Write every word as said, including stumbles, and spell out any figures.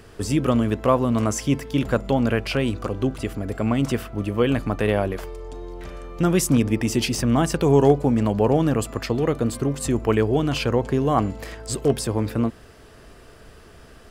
Зібрано і відправлено на схід кілька тонн речей, продуктів, медикаментів, будівельних матеріалів. Навесні дві тисячі сімнадцятого року Міноборони розпочало реконструкцію полігона «Широкий лан» з обсягом фінансування